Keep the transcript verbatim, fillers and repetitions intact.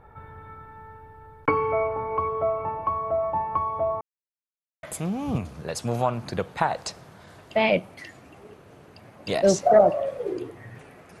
Hmm, let's move on to the pet. Pet. Yes. A frog.